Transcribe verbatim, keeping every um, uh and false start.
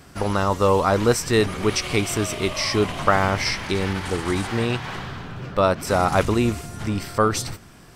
Now, though, I listed which cases it should crash in the README, but uh, I believe the first